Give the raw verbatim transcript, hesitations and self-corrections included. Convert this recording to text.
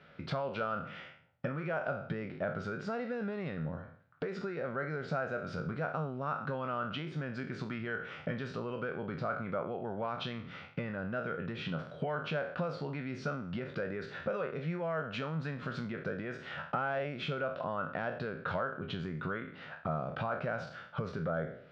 Tall John, and we got a big episode. It's not even a mini anymore. Basically a regular size episode. We got a lot going on. Jason Mantzoukas will be here in just a little bit. We'll be talking about what we're watching in another edition of Quartet. Plus, we'll give you some gift ideas. By the way, if you are jonesing for some gift ideas, I showed up on Add to Cart, which is a great uh, podcast hosted by